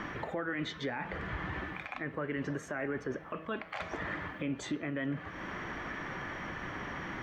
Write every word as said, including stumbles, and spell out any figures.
a quarter inch jack and plug it into the side where it says output, into and then